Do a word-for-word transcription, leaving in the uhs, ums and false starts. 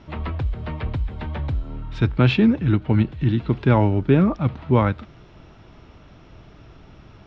Cette machine est le premier hélicoptère européen à pouvoir être